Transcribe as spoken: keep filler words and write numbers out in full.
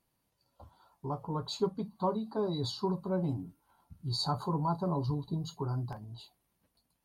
La col·lecció pictòrica és sorprenent i s'ha format en els últims quaranta anys.